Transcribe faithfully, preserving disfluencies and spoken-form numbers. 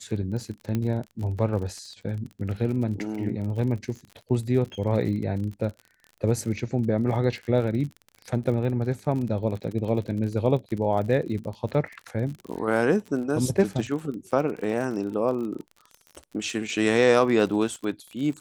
للناس التانية من بره بس، فاهم؟ من غير ما نشوف امم يعني من غير ما نشوف الطقوس ديت وراها ايه. يعني انت انت بس بتشوفهم بيعملوا حاجة شكلها غريب، فانت من غير ما تفهم ده غلط، اكيد غلط، الناس دي غلط، يبقى اعداء، يبقى خطر، فاهم؟ ويا ريت طب ما الناس ت- تفهم. تشوف الفرق، يعني اللي هو ال- مش مش هي ابيض واسود في